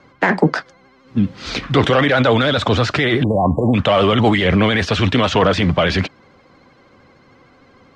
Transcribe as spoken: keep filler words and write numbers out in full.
la coca. Doctora Miranda, una de las cosas que le han preguntado al gobierno en estas últimas horas, y me parece que